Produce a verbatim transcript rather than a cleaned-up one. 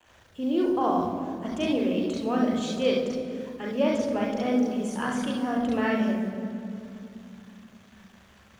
He knew all, at any rate more than she did, and yet it might end in his asking her to marry him.